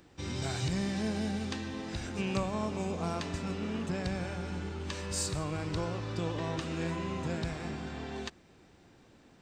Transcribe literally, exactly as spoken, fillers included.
나는 너무 아픈데 성한 곳도 없는데